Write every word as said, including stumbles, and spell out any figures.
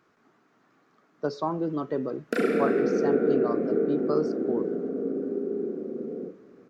The song is notable for its sampling of the People's Court.